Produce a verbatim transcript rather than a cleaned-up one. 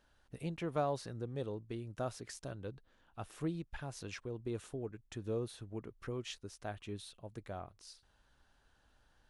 The intervals in the middle being thus extended, a free passage will be afforded to those who would approach the statues of the gods.